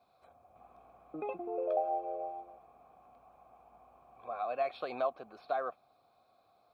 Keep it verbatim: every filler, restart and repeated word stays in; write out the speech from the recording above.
Wow, it actually melted the styrofoam.